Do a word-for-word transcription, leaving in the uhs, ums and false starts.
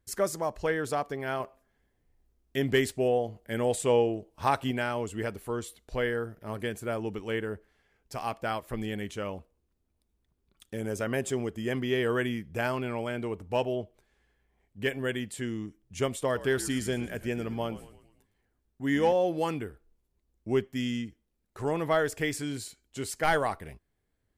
discuss about players opting out in baseball and also hockey now, as we had the first player, and I'll get into that a little bit later, to opt out from the N H L. And as I mentioned, with the N B A already down in Orlando with the bubble, getting ready to jumpstart their season at the end of the month, we all wonder, with the coronavirus cases just skyrocketing,